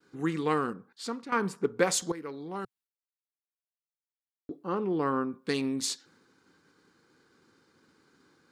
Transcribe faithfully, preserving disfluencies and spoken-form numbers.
relearn. Sometimes the best way to learn is to unlearn things